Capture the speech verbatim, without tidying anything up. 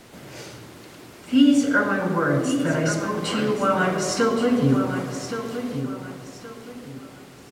These are my words that I spoke to you while I was still with you.